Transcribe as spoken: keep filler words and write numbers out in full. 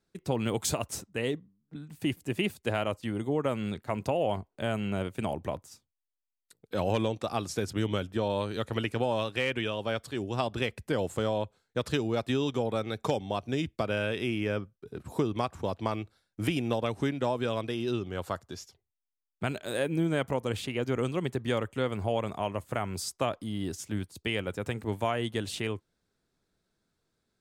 håll nu också att det är femtio femtio här att Djurgården kan ta en finalplats. Jag håller inte alls det som är omöjligt. Jag, jag kan väl lika bra redogöra vad jag tror här direkt då. För jag, jag tror att Djurgården kommer att nypa det i eh, sju matcher. Att man vinner den sjunde avgörande i Umeå faktiskt. Men eh, nu när jag pratar kedjor, undrar om inte Björklöven har den allra främsta i slutspelet. Jag tänker på Weigel, Schild.